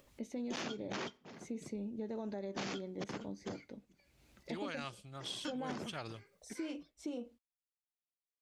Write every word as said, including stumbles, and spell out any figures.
Este año sí iré. Sí, sí, yo te contaré también de ese concierto. Y bueno, nos vamos a escucharlo. Sí, sí.